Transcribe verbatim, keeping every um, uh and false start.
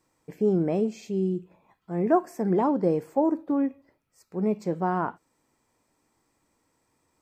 Fiii mei și, în loc să-mi laude efortul, spune ceva